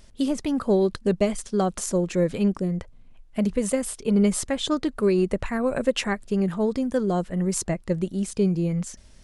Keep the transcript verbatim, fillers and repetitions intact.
He has been called the best-loved soldier of England, and he possessed in an especial degree the power of attracting and holding the love and respect of the East Indians.